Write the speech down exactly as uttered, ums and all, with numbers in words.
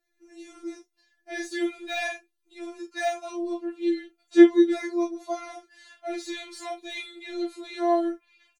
Something beautifully hard.